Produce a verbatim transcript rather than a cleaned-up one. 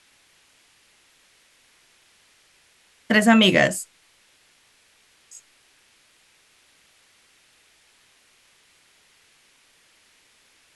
Tres amigas.